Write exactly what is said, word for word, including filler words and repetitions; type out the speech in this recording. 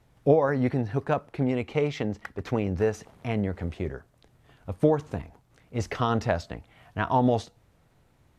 Or you can hook up communications between this and your computer. A fourth thing is contesting. Now, almost